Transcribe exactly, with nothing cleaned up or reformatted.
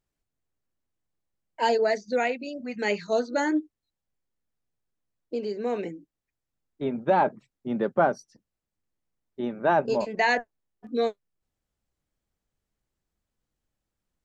I was driving with my husband in this moment. In that, in the past. In that in moment. In that moment.